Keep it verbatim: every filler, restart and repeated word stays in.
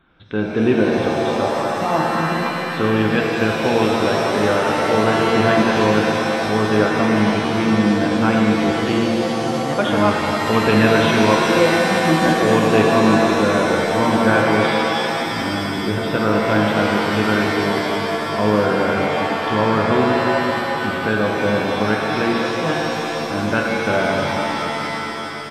the, the liver sort of stuff. Oh. So you get the falls like they are already behind the doors, or they are coming between nine to three, or they never show up, or they come to the wrong address. Uh, we have several times had it delivered to our, uh, to our home instead of the correct place, and that's uh,